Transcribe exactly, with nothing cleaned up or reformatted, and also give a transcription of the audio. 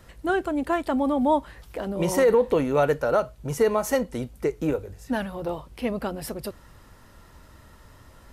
ノートに書いたものもあの見せろと言われたら見せませんって言っていいわけですよ。なるほど。刑務官の人がちょっと